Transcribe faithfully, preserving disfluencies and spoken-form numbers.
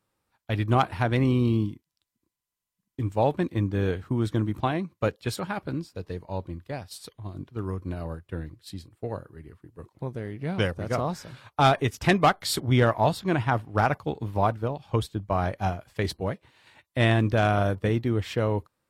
I did not have any involvement in the who was going to be playing, but just so happens that they've all been guests on The Rodent Hour during season four at Radio Free Brooklyn. Well, there you go. There That's we go. awesome. Uh, it's ten bucks. We are also going to have Radical Vaudeville hosted by uh, Faceboy, and uh, they do a show